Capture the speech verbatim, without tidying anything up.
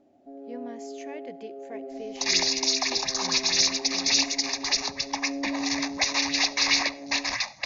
You must try the deep fried fish with